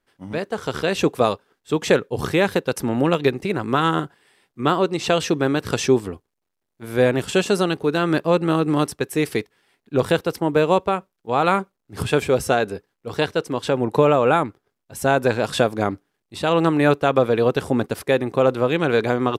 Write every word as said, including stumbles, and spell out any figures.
בטח אחרי שהוא כבר סוג של הוכיח את עצמו מול ארגנטינה, מה, מה עוד נשאר שהוא באמת חשוב לו? ואני חושב שזו נקודה מאוד מאוד מאוד ספציפית. להוכיח את עצמו באירופה, וואלה, אני חושב שהוא עשה את זה. להוכיח את עצמו עכשיו מול כל העולם, עשה את זה עכשיו גם. נשאר לו גם להיות אבא ולראות איך הוא מתפקד עם כל הדברים האלה, וגם עם